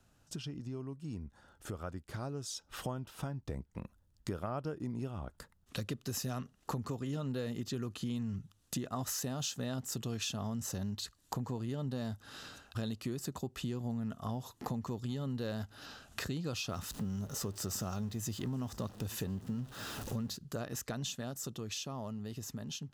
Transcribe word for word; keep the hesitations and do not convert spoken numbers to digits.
Ideologien für radikales Freund-Feind-Denken, gerade im Irak. Da gibt es ja konkurrierende Ideologien, die auch sehr schwer zu durchschauen sind. Konkurrierende religiöse Gruppierungen, auch konkurrierende Kriegerschaften sozusagen, die sich immer noch dort befinden. Und da ist ganz schwer zu durchschauen, welches Menschen